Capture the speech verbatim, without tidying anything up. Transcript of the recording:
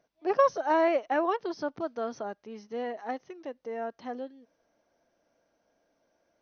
because I I want to support those artists. They I think that they are talent